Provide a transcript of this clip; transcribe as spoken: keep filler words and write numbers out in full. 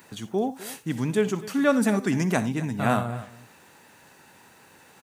해주고 이 문제를 좀 풀려는 생각도 있는 게 아니겠느냐. 아.